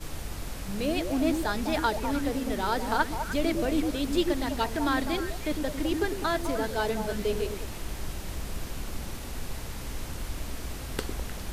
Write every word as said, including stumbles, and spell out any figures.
में उ'नें सांझे आटोएं करी नराज हा जेह्ड़े बड़ी तेजी कन्नै कट्ट मारदे न ते तकरीबन हादसे दा कारण बनदे हे।